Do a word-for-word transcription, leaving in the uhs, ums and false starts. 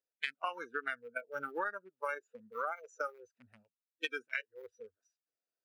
And always remember that when a word of advice from Baratta Sellers can help, it is at your service.